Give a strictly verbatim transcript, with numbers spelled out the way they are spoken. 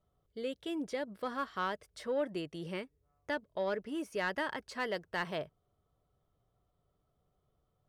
लेकिन जब वह हाथ छोड़ देती हैं, तब और भी ज़्यादा अच्छा लगता है।